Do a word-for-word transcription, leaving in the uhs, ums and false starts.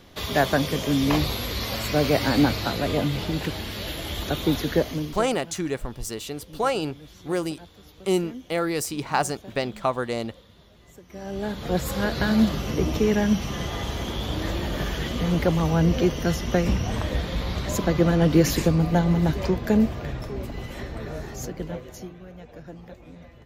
datang ke dunia sebagai anak Allah yang hidup, tapi juga playing at two different positions, playing really in areas he hasn't been covered in. Segala perasaan, pikiran, dan kemauan kita supaya sebagaimana dia sudah menang menaklukkan segenap jiwanya, kehendaknya.